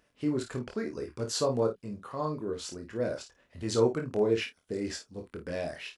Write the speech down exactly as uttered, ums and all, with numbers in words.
He was completely, but somewhat incongruously dressed, and his open, boyish face looked abashed.